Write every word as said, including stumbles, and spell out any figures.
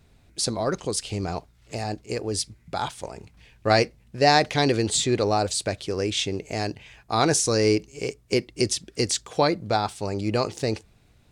some articles came out, and it was baffling, right? That kind of ensued a lot of speculation, and honestly, it, it it's it's quite baffling. You don't think